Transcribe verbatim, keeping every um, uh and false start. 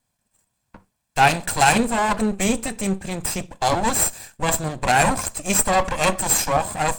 Dein Kleinwagen bietet im Prinzip alles, was man braucht, ist aber etwas schwach auf